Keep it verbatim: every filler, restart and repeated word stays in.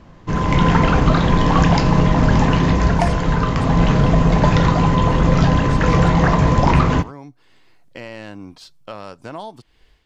room, and uh, then all of a